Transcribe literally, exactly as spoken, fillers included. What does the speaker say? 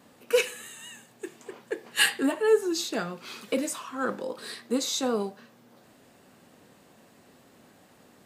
That is a show. It is horrible. This show